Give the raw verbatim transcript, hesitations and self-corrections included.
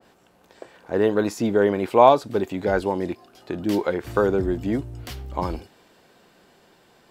I didn't really see very many flaws, but if you guys want me to, to do a further review on